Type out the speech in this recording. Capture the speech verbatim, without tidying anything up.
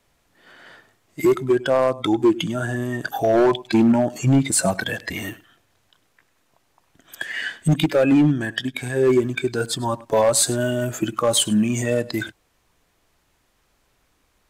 एक बेटा दो बेटियां हैं और तीनों इन्हीं के साथ रहते हैं। इनकी तालीम मैट्रिक है यानी कि दस जमात पास हैं। फ़िरका सुन्नी है। देख